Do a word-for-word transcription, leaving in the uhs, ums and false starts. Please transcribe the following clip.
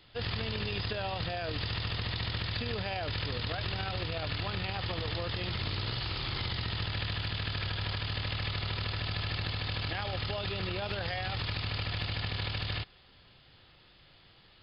This mini me cell has two halves to it. Right now we have one half of it working. Now we'll plug in the other half.